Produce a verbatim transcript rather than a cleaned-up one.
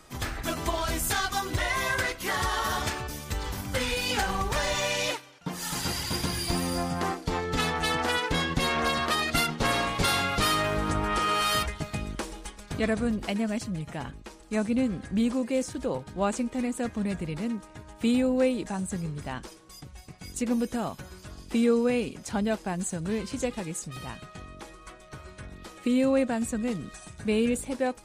The Voice of America, V O A. 여러분 안녕하십니까? 여기는 미국의 수도 워싱턴에서 보내드리는 V O A 방송입니다. 지금부터 V O A 저녁 방송을 시작하겠습니다. V O A 방송은 매일 새벽